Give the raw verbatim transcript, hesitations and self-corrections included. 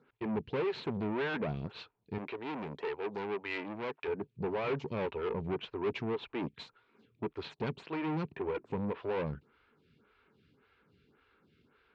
In the place of the rear dais and communion table there will be erected the large altar of which the ritual speaks, with the steps leading up to it from the floor.